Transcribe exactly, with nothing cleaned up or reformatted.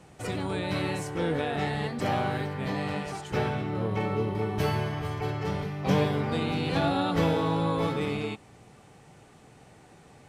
And whisper and darkness tremble. Only a holy